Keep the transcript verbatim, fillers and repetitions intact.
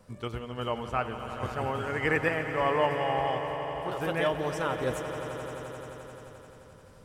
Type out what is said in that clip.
Secondo me l'Homo sapiens stiamo regredendo all'uomo forse ne... Homo sapiens